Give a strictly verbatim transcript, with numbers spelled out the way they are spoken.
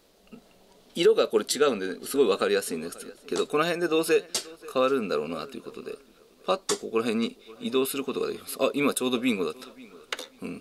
色がこれ違うんですごい分かりやすいんですけど、この辺でどうせ変わるんだろうなということで、パッとここら辺に移動することができます。あ、今ちょうどビンゴだった。うん。